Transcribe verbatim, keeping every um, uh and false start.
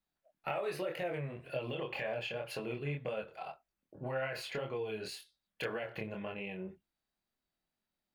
I always like having a little cash, absolutely, but uh, where I struggle is directing the money and